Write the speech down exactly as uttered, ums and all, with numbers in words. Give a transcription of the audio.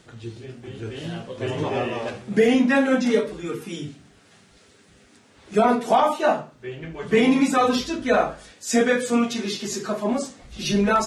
Beyinden önce yapılıyor fiil. Yani tuhaf ya. Beynimize alıştık ya. Sebep sonuç ilişkisi kafamız jimnastik.